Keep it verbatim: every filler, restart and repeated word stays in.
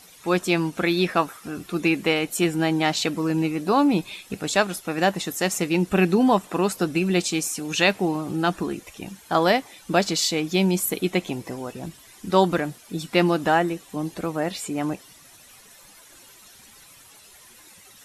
Потім приїхав туди, де ці знання ще були невідомі, і почав розповідати, що це все він придумав, просто дивлячись у ЖЕКу на плитки. Але, бачиш, є місце і таким теоріям. Добре, йдемо далі контроверсіями.